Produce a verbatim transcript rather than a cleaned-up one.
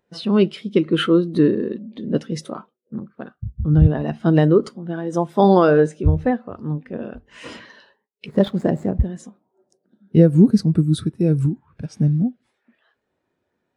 écrit quelque chose de, de notre histoire. Donc voilà, on arrive à la fin de la nôtre, on verra les enfants euh, ce qu'ils vont faire, quoi. Donc, euh, et ça, je trouve ça assez intéressant. Et à vous, qu'est-ce qu'on peut vous souhaiter à vous, personnellement ?